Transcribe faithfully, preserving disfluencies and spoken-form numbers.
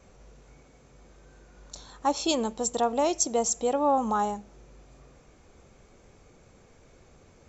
афина поздравляю тебя с первого мая